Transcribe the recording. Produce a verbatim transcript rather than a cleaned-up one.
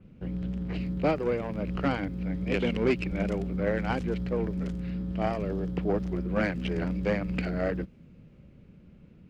By the way, on that crime thing, they've been leaking that over there, and I just told them to file a report with Ramsey. I'm damn tired of